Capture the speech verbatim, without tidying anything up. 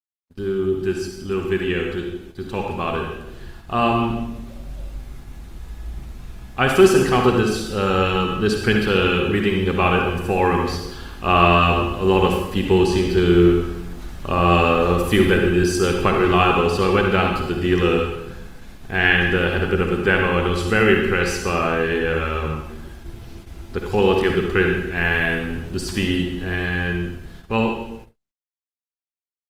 do this little video to, to talk about it. Um, I first encountered this uh, this printer reading about it on forums. Uh, a lot of people seem to uh, feel that it is uh, quite reliable, so I went down to the dealer and uh, had a bit of a demo, and I was very impressed by uh, the quality of the print and the speed. And well,